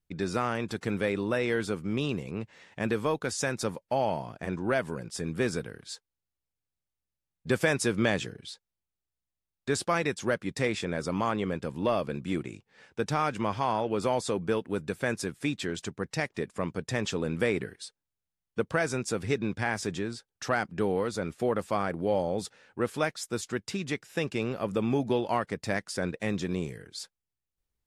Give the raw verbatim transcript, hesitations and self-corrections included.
designed to convey layers of meaning and evoke a sense of awe and reverence in visitors. Defensive measures. Despite its reputation as a monument of love and beauty, the Taj Mahal was also built with defensive features to protect it from potential invaders. The presence of hidden passages, trapdoors, and fortified walls reflects the strategic thinking of the Mughal architects and engineers.